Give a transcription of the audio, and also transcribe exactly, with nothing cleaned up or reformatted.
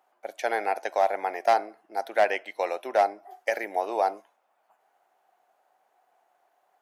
Pertsonen arteko harremanetan, naturarekiko loturan, herri moduan...